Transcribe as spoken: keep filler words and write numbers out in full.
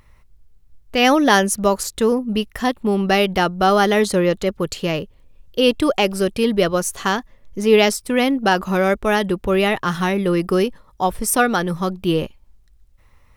তেওঁ লাঞ্চ বক্সটো বিখ্যাত মুম্বাইৰ ডাব্বাৱালাৰ জৰিয়তে পঠিয়ায়, এইটো এক জটিল ব্যৱস্থা যি ৰেষ্টুৰেণ্ট বা ঘৰৰ পৰা দুপৰীয়াৰ আহাৰ লৈ গৈ অফিচৰ মানুহক দিয়ে।